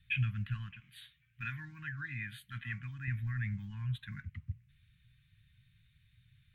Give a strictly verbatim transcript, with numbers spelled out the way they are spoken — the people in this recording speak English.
of intelligence, but everyone agrees that the ability of learning belongs to it.